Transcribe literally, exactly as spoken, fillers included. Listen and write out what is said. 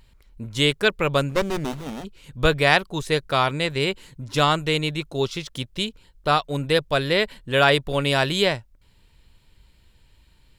जेकर प्रबंधन ने मिगी बगैर कुसै कारणै दे जान देने दी कोशश कीती तां उं'दे पल्लै लड़ाई पौने आह्‌ली ऐ।